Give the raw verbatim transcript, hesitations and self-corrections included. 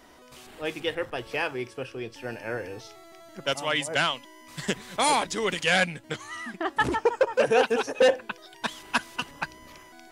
like to get hurt by Chavy, especially in certain areas. That's oh, why he's what? bound. Ah, oh, do it again!